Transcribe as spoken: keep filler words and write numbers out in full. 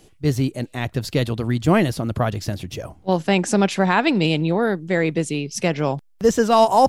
busy and active schedule to rejoin us on the Project Censored Show. Well, thanks so much for having me in your very busy schedule. This is all, all